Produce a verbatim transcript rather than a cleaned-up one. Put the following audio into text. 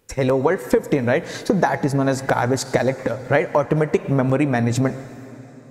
hello world fifteen, right? So that is known as garbage collector, right? Automatic memory management